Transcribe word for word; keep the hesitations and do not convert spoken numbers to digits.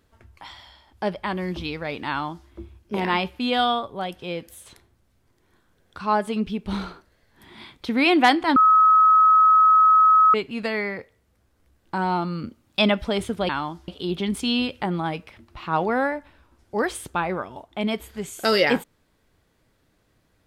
of energy right now. Yeah. And I feel like it's causing people to reinvent them. It either um, in a place of like now, agency and like power or spiral. And it's this. Oh, yeah. It's